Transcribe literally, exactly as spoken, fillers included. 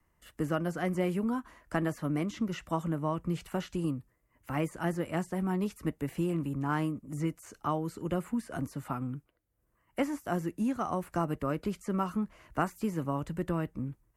Besonders ein sehr junger kann das von Menschen gesprochene Wort nicht verstehen, weiß also erst einmal nichts mit Befehlen wie Nein, Sitz, Aus oder Fuß anzufangen. Es ist also Ihre Aufgabe, deutlich zu machen, was diese Worte bedeuten.